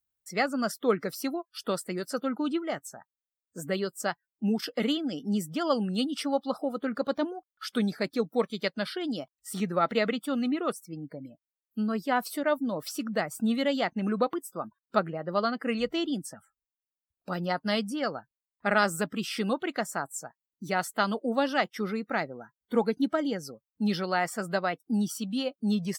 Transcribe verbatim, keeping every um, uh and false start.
Связано столько всего, что остается только удивляться. Сдается, муж Рины не сделал мне ничего плохого только потому, что не хотел портить отношения с едва приобретенными родственниками. Но я все равно всегда с невероятным любопытством поглядывала на крылья тайринцев. Понятное дело, раз запрещено прикасаться, я стану уважать чужие правила, трогать не полезу, не желая создавать ни себе, ни действительно